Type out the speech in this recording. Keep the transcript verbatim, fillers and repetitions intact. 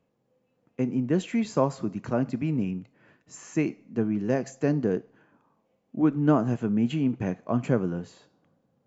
An industry source who declined to be named said the relaxed standard would not have a major impact on travellers